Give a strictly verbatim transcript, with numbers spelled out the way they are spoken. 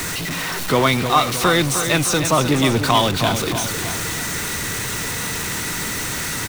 Going up, for instance, I'll give you the college athletes.